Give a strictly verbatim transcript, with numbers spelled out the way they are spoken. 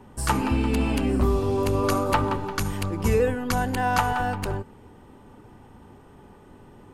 Girmana